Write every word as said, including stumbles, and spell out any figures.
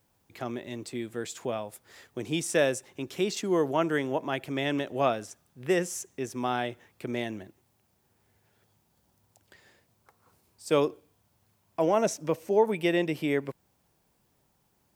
We come into verse twelve, when he says, in case you were wondering what my commandment was, this is my commandment. So I want us, before we get into here,